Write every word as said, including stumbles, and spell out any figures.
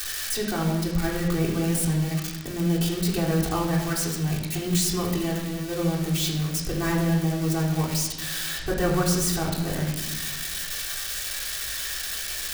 Sir Gawain departed a great way asunder, and then they came together with all their horses' might, and each smote the other in the middle of their shields, but neither of them was unhorsed, but their horses fell to the earth.